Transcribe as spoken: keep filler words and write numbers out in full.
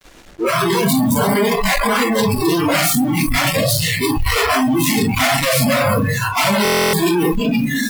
Welcome to Permanent Equity Podcast. Podcast. I'm with you, Podcast Network. I'm with you.